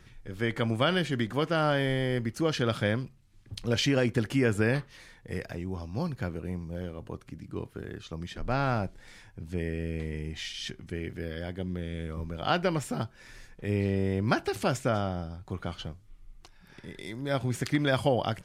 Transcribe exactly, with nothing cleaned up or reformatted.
וכמובן שבעקבות הביצוע שלכם, לשיר האיטלקי הזה, היו המון קאברים, רבות גידיגו ושלומי שבת, והיה גם עומר אדם עשה. מה תפס כל כך שם? אם אנחנו מסתכלים לאחור, אקט